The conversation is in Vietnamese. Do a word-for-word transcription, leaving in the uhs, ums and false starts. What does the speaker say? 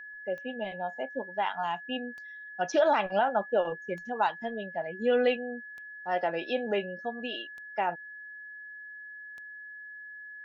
cái phim này nó sẽ thuộc dạng là phim nó chữa lành lắm, nó kiểu khiến cho bản thân mình cảm thấy healing và cảm thấy yên bình, không bị cảm